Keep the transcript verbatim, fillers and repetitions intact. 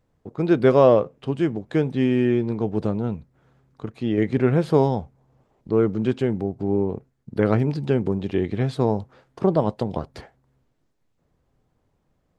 근데 내가 도저히 못 견디는 것보다는 그렇게 얘기를 해서 너의 문제점이 뭐고 내가 힘든 점이 뭔지를 얘기를 해서 풀어나갔던 것 같아.